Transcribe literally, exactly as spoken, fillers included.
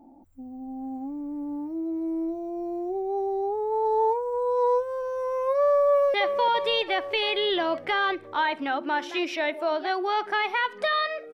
The fiddle all gone, I've no much to show for the work I have done.